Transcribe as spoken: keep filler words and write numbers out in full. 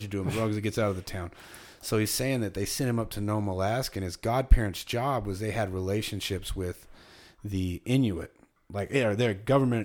to him as long as he gets out of the town. So he's saying that they sent him up to Nome, Alaska, and his godparents' job was they had relationships with the Inuit. Like, yeah, their government